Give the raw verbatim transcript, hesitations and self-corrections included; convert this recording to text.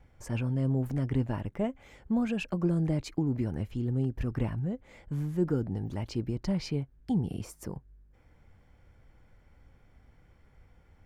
Wyposażonemu w nagrywarkę możesz oglądać ulubione filmy i programy w wygodnym dla Ciebie czasie i miejscu.